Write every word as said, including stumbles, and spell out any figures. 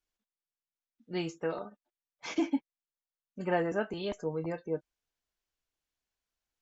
Listo. Gracias a ti, estuvo muy divertido.